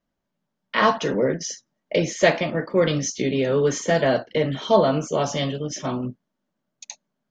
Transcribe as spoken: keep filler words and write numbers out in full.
Afterwards, a second recording studio was set up in Hullum's Los Angeles home.